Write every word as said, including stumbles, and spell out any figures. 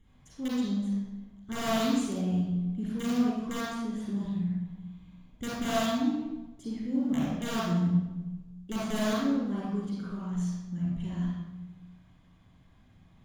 Fortunes, I always say, before I cross this letter, that man to whom I owe them is never likely to cross my path.